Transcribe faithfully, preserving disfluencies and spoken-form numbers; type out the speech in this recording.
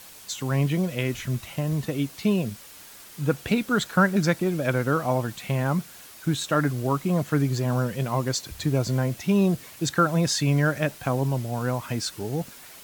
ranging in age from ten to eighteen. The paper's current executive editor, Oliver Tam, who started working for the Examiner in August two thousand nineteen, is currently a senior at Pella Memorial High School,